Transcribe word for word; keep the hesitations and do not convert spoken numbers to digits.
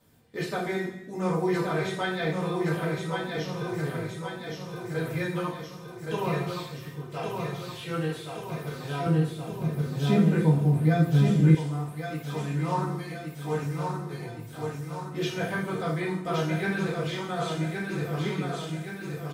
Es también un orgullo para España, es un orgullo para España, es un orgullo para España, es un orgullo venciendo todas las dificultades, presiones, enfermedades, siempre con confianza en sí misma y con enorme fuerza. Y es un ejemplo también para millones de personas, millones de familias, millones de familias.